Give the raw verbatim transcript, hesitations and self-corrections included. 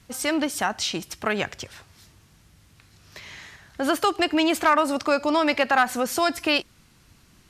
сімдесят шість проєктів. Заступник міністра розвитку економіки Тарас Висоцький